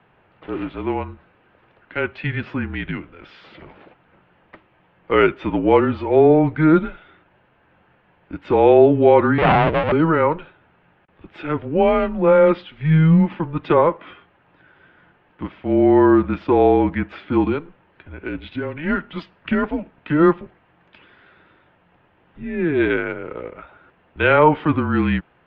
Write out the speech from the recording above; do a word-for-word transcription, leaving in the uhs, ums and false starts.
So there's another one. Kind of tediously me doing this. So. Alright, so the water's all good. It's all watery all the way around. Let's have one last view from the top before this all gets filled in. Kind of edge down here. Just careful, careful. Yeah. Now for the really